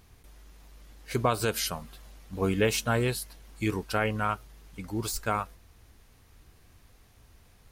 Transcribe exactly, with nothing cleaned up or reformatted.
"Chyba zewsząd, bo i leśna jest, i ruczajna, i górska."